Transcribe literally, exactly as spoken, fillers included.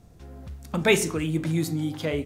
And basically you'd be using the E K